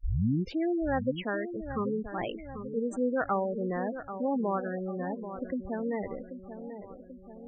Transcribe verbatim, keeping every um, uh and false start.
Tenure of the church is commonplace. It is neither old enough nor modern enough to compel notice.